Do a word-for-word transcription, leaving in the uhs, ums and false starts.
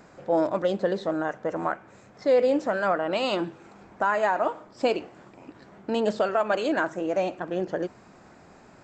வைப்போம் அப்படின்னு சொல்லி சொன்னார் பெருமாள். சரின்னு சொன்ன உடனே தாயாரும் சரி நீங்கள் சொல்கிற மாதிரியே நான் செய்கிறேன் அப்படின்னு சொல்லி